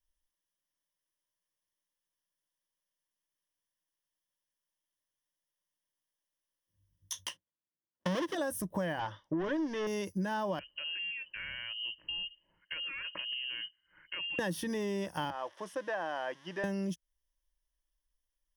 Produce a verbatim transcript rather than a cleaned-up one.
Murtala Square wurin ne na wa shi ne a kusa da gidan